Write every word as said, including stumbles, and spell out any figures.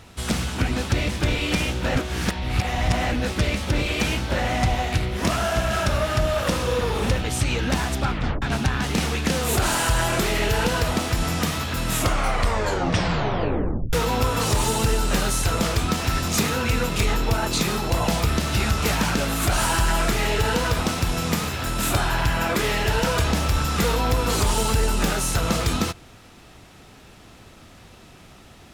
Bring the big beat back and the big beat back. Whoa, let me see your lights pop dynamite. Here we go. Fire it up, fire. Go hold in the sun till you get what you want. You gotta fire it up, fire it up. Go hold in the sun.